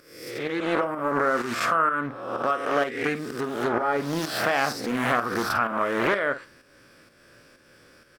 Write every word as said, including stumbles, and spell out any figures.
you don't remember every turn, but like the, the, the ride moves fast and you have a good time while you're there.